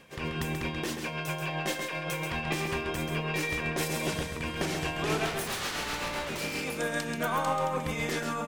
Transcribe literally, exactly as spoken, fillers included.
Even know you